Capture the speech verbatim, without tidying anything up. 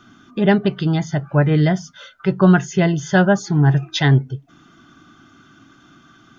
Eran pequeñas acuarelas que comercializaba su marchante.